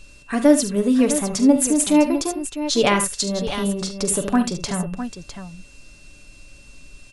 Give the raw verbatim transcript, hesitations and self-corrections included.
Are those really your sentiments, Mister Egerton? She asked in a pained, disappointed tone.